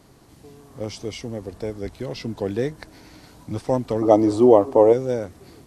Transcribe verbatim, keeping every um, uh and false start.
Është shumë e vërtet dhe kjo, shumë kolegë, në formë të organizuar, por edhe